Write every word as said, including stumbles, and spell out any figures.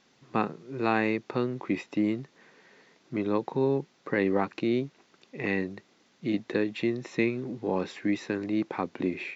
Mak Lai Peng Christine Milenko Prvacki and Inderjit Singh was recently published